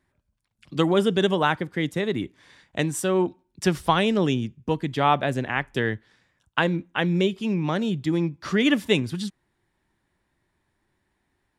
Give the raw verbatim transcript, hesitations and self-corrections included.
there was a bit of a lack of creativity. And so to finally book a job as an actor, I'm I'm making money doing creative things, which is